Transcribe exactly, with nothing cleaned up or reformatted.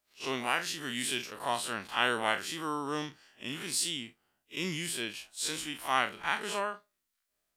showing wide receiver usage across their entire wide receiver room. And you can see in usage since week five, the Packers are